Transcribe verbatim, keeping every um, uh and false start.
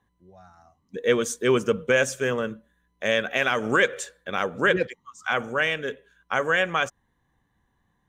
Wow. It was it was the best feeling. And and I ripped and I ripped yep. because I ran it. I ran my